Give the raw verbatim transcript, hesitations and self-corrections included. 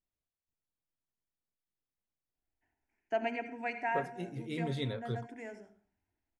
Também aproveitar Pronto, e- eh, o e- tempo imagina, na por exemplo, natureza.